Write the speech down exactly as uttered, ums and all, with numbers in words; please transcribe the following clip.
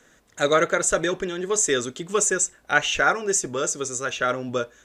Agora eu quero saber a opinião de vocês. O que vocês acharam desse bus? Se vocês acharam um, bu